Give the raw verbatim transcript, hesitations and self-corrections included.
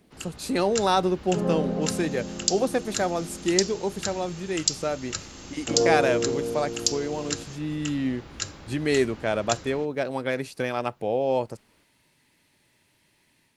só tinha um lado do portão, ou seja, ou você fechava o lado esquerdo ou fechava o lado direito, sabe? E, e cara, eu vou te falar que foi uma noite de, de medo, cara. Bateu ga- uma galera estranha lá na porta.